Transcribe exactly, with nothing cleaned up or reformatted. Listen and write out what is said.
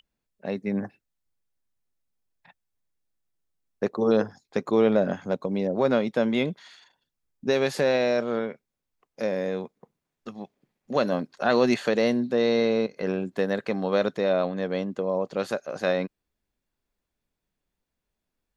Ahí tienes, te cubre, te cubre la, la comida. Bueno, y también debe ser, eh, bu- bueno, algo diferente el tener que moverte a un evento o a otro. O sea, o sea, en